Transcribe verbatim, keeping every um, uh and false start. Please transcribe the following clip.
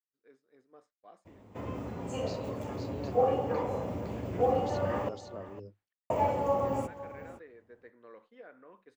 es, es más fácil. Sí, la vida. Una carrera de, de tecnología, ¿no? Que